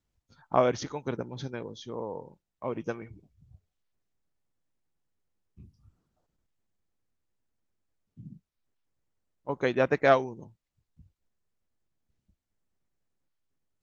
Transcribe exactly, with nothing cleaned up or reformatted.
A ver si concretamos el negocio ahorita mismo. Ok, ya te queda uno.